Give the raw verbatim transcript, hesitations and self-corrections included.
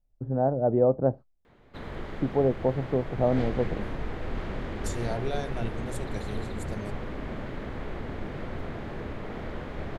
había otras tipo de cosas que pasaban en nosotros. Se habla en algunas ocasiones justamente